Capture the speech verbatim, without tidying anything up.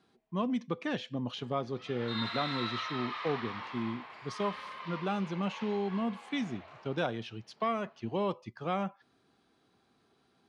מאוד מתבקש במחשבה הזאת שנדל"ן הוא איזשהו עוגן, כי בסוף נדל"ן זה משהו מאוד פיזי, אתה יודע, יש רצפה, קירות, תקרה,